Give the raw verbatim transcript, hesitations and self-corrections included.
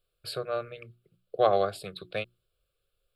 Funcionando em qual, assim, tu tem?